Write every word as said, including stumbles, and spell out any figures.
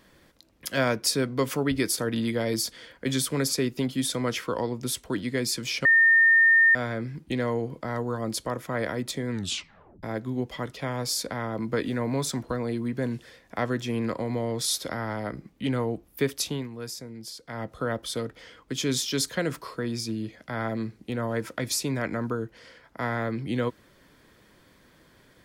Uh, to before we get started, you guys, I just want to say thank you so much for all of the support you guys have shown. Um, you know, uh, we're on Spotify, iTunes, uh, Google Podcasts, um, but, you know, most importantly, we've been averaging almost, uh, you know, fifteen listens uh, per episode, which is just kind of crazy. Um, you know, I've I've seen that number, um, you know,